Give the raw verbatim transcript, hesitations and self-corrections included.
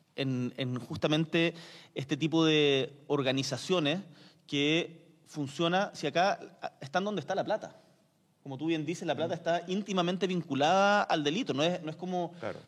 en, en justamente este tipo de organizaciones que funciona, si acá están donde está la plata. Como tú bien dices, la plata está íntimamente vinculada al delito, no es, no es como, claro.